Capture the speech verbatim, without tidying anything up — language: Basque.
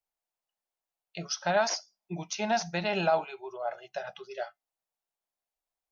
Euskaraz, gutxienez bere lau liburu argitaratu dira.